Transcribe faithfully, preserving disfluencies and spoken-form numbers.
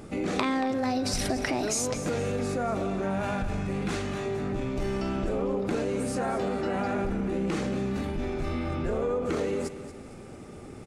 our lives for Christ.